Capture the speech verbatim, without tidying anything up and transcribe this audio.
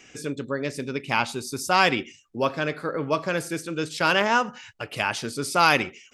system to bring us into the cashless society. What kind of what kind of system does China have? A cashless society.